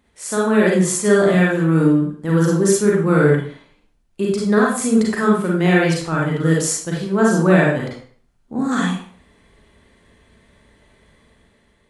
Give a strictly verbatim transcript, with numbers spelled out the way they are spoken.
Somewhere in the still air of the room there was a whispered word. It did not seem to come from Mary's parted lips, but he was aware of it. Why?